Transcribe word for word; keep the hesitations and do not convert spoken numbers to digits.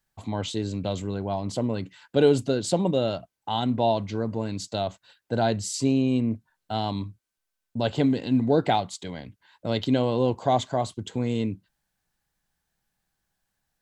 sophomore season does really well in summer league, but it was the some of the on-ball dribbling stuff that I'd seen um, like him in workouts doing, like, you know, a little cross cross between